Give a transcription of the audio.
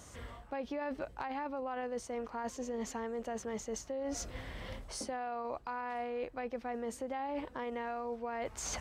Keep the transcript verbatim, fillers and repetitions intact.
Like you have, I have a lot of the same classes and assignments as my sisters. So I, like if I miss a day, I know what